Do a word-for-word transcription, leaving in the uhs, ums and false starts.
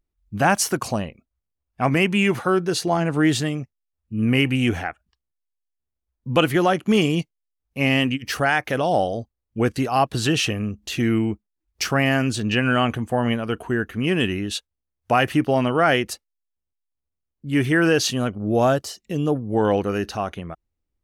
That's the claim. Now, maybe you've heard this line of reasoning, maybe you haven't. But if you're like me and you track at all with the opposition to trans and gender nonconforming and other queer communities by people on the right, you hear this and you're like, what in the world are they talking about?